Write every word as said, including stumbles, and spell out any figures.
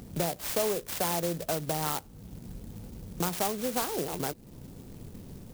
that's so excited about my songs as I am.